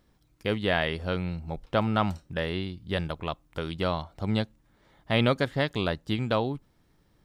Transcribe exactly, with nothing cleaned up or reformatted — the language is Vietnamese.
kéo dài hơn một trăm năm để giành độc lập, tự do, thống nhất. Hay nói cách khác là chiến đấu